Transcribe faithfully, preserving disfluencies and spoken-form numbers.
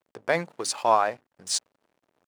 The bank was high and